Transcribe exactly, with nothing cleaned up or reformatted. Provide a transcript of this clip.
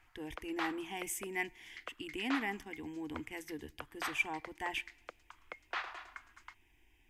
történelmi helyszínen, és idén rendhagyó módon kezdődött a közös alkotás.